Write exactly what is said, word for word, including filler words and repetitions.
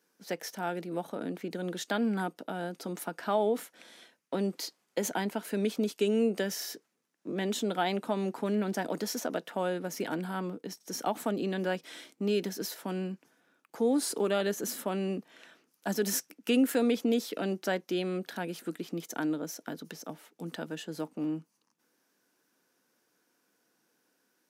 sechs Tage die Woche irgendwie drin gestanden habe äh, zum Verkauf und es einfach für mich nicht ging, dass Menschen reinkommen, Kunden und sagen, oh, das ist aber toll, was Sie anhaben, ist das auch von Ihnen? Und dann sage ich, nee, das ist von Kos oder das ist von, also das ging für mich nicht und seitdem trage ich wirklich nichts anderes, also bis auf Unterwäsche, Socken.